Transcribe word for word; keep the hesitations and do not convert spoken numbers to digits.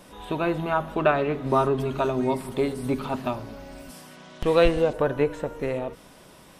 So guys मैं आपको direct बारूद निकाला हुआ फुटेज दिखाता हूँ। सो गाइज यहाँ पर देख सकते हैं आप